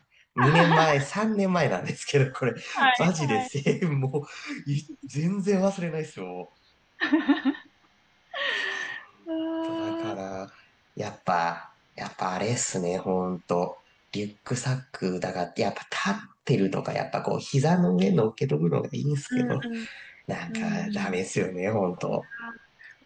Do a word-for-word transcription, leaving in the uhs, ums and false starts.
にねんまえ、さんねんまえなんですけど、これ、マジではいはい。せもう、い全然忘れないですよ。うと、だかーら、やっぱ、やっぱあれっすね、ほんと。リュックサック、だから、やっぱ立ってるとか、やっぱこう、膝の上乗っけとくのがいいんすけど、うんうんなんか、ダうん。メっすよね、ほんと。